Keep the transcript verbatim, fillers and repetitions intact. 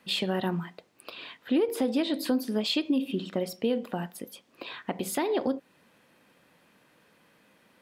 аромат. Флюид содержит солнцезащитный фильтр эс пи эф двадцать. Описание от